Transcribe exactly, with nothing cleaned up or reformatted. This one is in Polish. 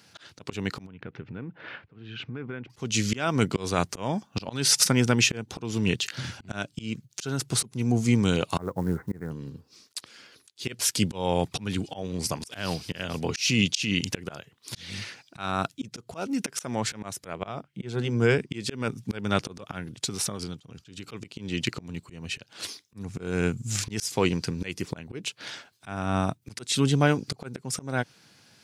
na poziomie komunikatywnym, to przecież my wręcz podziwiamy go za to, że on jest w stanie z nami się porozumieć. I w żaden sposób nie mówimy, ale on jest, nie wiem, kiepski, bo pomylił on znam z e, nie? Albo si, ci i tak dalej. A, I dokładnie tak samo się ma sprawa, jeżeli my jedziemy, dajmy na to, do Anglii, czy do Stanów Zjednoczonych, czy gdziekolwiek indziej, gdzie komunikujemy się w, w nie swoim tym native language, a, no to ci ludzie mają dokładnie taką samą reakcję.